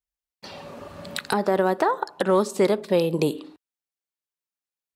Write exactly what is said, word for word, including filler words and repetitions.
ఆ తర్వాత rose syrup వేయండి.